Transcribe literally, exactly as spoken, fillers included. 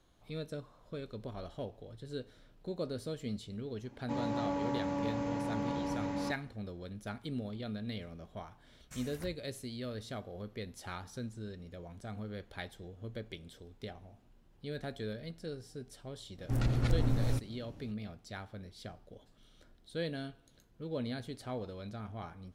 因为这会有个不好的后果，就是 Google 的搜寻引擎如果去判断到有两篇或三篇以上相同的文章，一模一样的内容的话，你的这个 S E O 的效果会变差，甚至你的网站会被排除，会被摒除掉哦。因为他觉得，哎，这个是抄袭的，所以你的 S E O 并没有加分的效果。所以呢，如果你要去抄我的文章的话，你